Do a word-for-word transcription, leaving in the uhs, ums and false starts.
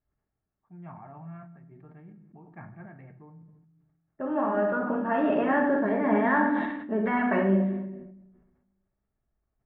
Không nhỏ đâu ha, tại vì tôi thấy bối cảnh rất là đẹp luôn. Đúng rồi, tôi cũng thấy vậy á, tôi thấy là á, người ta phải